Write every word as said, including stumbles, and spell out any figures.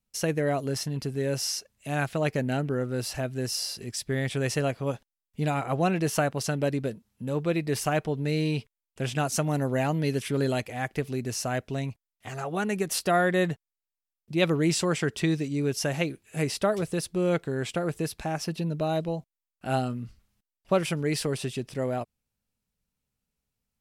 say they're out listening to this, and I feel like a number of us have this experience where they say like, well, you know, I want to disciple somebody, but nobody discipled me. There's not someone around me that's really like actively discipling, and I want to get started. Do you have a resource or two that you would say, hey, hey, start with this book or start with this passage in the Bible? Um, what are some resources you'd throw out?